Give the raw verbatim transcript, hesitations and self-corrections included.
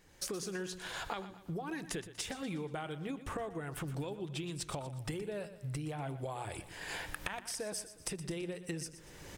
Listeners, I wanted to tell you about a new program from Global Genes called Data D I Y. Access to data is